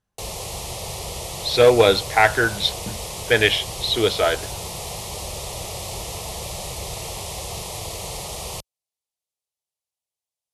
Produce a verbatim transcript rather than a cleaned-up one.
So was Packard's Finnish suicide.